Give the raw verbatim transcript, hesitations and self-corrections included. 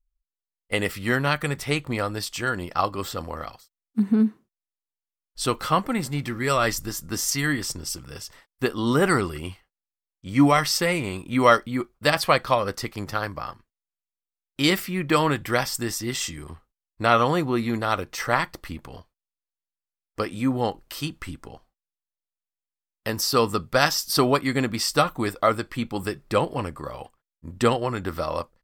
And if you're not going to take me on this journey, I'll go somewhere else. Mm-hmm. So companies need to realize this, the seriousness of this, that literally you are saying, you are, you. that's why I call it a ticking time bomb. If you don't address this issue, not only will you not attract people, but you won't keep people. And so the best, so what you're going to be stuck with are the people that don't want to grow, don't want to develop,